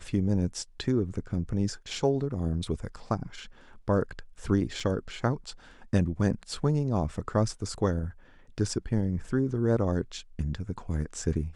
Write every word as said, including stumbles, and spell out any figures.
few minutes, two of the companies shouldered arms with a clash, barked three sharp shouts, and went swinging off across the square, disappearing through the red arch into the quiet city.